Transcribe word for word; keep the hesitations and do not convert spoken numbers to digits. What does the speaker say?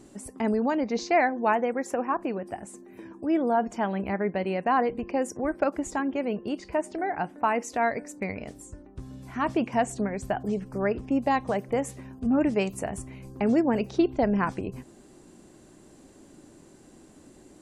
and we wanted to share why they were so happy with us. We love telling everybody about it because we're focused on giving each customer a five-star experience. Happy customers that leave great feedback like this motivates us, and we want to keep them happy